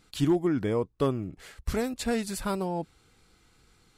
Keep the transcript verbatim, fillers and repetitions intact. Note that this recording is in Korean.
기록을 내었던 프랜차이즈 산업의